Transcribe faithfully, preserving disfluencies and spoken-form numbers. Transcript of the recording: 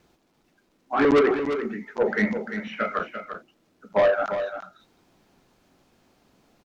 I would be talking, talking shepherd, shepherd, the boy asked.